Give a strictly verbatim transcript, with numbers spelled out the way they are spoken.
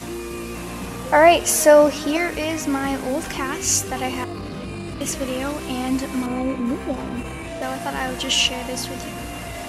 Alright, so here is my old cast that I have in this video and my new one. So I thought I would just share this with you.